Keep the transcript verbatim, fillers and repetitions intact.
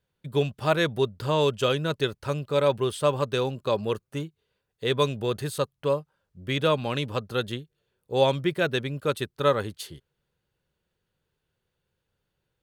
ଗୁମ୍ଫାରେ ବୁଦ୍ଧ ଓ ଜୈନ ତୀର୍ଥଙ୍କର ବୃଷଭଦେଓଙ୍କ ମୂର୍ତ୍ତି ଏବଂ ବୋଧିସତ୍ତ୍ୱ, ବୀର ମଣିଭଦ୍ରଜୀ ଓ ଅମ୍ବିକା ଦେବୀଙ୍କ ଚିତ୍ର ରହିଛି ।